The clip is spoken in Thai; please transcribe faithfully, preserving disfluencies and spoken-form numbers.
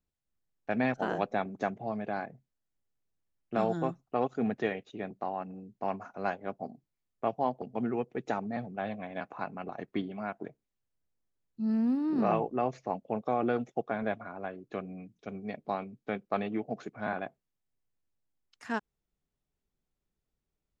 แต่แม่ผมบอกว่าค่ะจำจำพ่อไม่ได้แล้วก็อ่าฮะเราก็คือมาเจออีกทีกันตอนตอนมหาลัยครับผมแล้วพ่อผมก็ไม่รู้ว่าไปจำแม่ผมได้ยังไงนะผ่านมาหลายปีมากเลยอืมแล้วแล้วสองคนก็เริ่มคบกันตั้งแต่มหาลัยจนจนเนี่ยตอนตอนตอนนี้อายุหกสิบห้าแล้วค่ะ